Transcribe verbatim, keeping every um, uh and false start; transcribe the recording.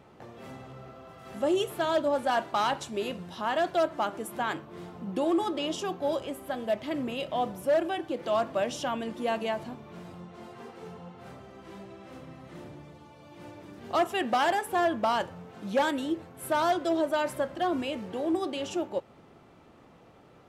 वही साल दो हज़ार पाँच में भारत और पाकिस्तान दोनों देशों को इस संगठन में ऑब्जर्वर के तौर पर शामिल किया गया था। और फिर बारह साल बाद यानी साल दो हज़ार सत्रह में दोनों देशों को